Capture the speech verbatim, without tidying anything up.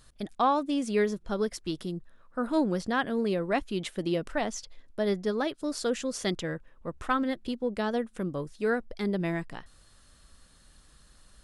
In all these years of public speaking, her home was not only a refuge for the oppressed, but a delightful social center where prominent people gathered from both Europe and America.